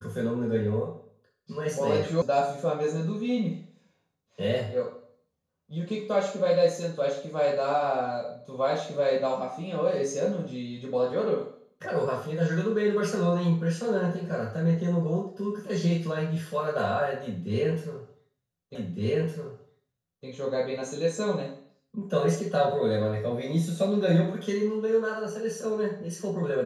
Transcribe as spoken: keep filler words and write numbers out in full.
que o Fenômeno ganhou, mas o desafio foi a mesma do Vini. É? Eu... E o que, que tu acha que vai dar esse ano? Tu acha que vai dar... Tu acha que vai dar o Rafinha esse ano de, de bola de ouro? Cara, o Rafinha tá jogando bem no Barcelona, hein? Impressionante, hein, cara? Tá metendo gol de tudo que é jeito lá, de fora da área, de dentro, de dentro. Tem que jogar bem na seleção, né? Então, esse que tá o problema, né? O Vinícius só não ganhou porque ele não ganhou nada na seleção, né? Esse foi o problema.